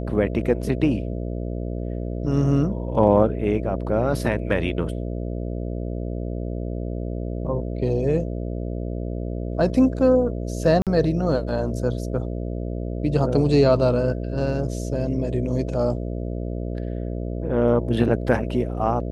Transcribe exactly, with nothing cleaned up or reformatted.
Vatican city और एक आपका San Marino. Okay, I think San Marino है आंसर इसका भी, जहाँ तक मुझे याद आ रहा है सैन मैरिनो ही था। अ, मुझे लगता है कि आप